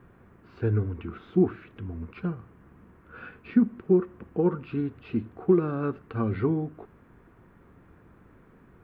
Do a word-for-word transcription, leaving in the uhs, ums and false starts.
Se não de sufit moncea, și porp orgi ci culad ta joc